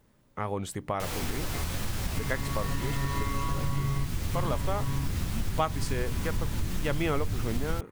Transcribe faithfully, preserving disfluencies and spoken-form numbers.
αγωνιστεί πάρα πολύ. δεκαέξι παρουσίες. Παρ' όλα αυτά, πάτησε για, το, για μία ολόκληρη χρονιά